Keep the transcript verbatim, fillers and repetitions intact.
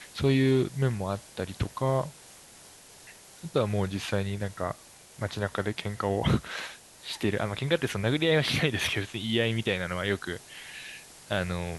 そういう面もあったりとか、あとはもう実際になんか街中で喧嘩をしてる。あ、まあ、喧嘩ってその殴り合いはしないですけど、別に言い合いみたいなのはよく、あの、